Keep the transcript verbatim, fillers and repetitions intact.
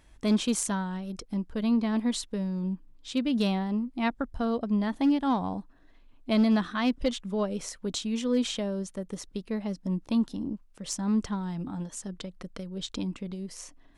Then she sighed, and putting down her spoon, she began, apropos of nothing at all, and in the high-pitched voice which usually shows that the speaker has been thinking for some time on the subject that they wish to introduce,